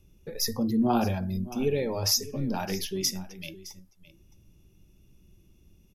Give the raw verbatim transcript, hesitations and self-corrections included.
se continuare a mentire o assecondare i suoi sentimenti.